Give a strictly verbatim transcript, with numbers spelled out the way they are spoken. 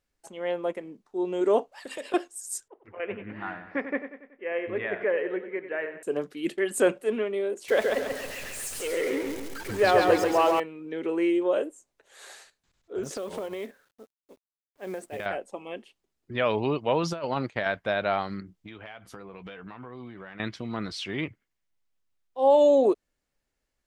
and you ran like a pool noodle. It was so funny. Yeah, he looked yeah. like a he looked like a giant centipede or something when he was trying. Scary. Yeah, how like long and noodly he was. It was That's so cool. funny. I miss that yeah. cat so much. Yo, who, what was that one cat that um you had for a little bit? Remember when we ran into him on the street? Oh,